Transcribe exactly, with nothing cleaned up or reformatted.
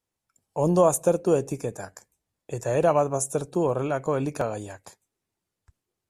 Ondo aztertu etiketak, eta erabat baztertu horrelako elikagaiak.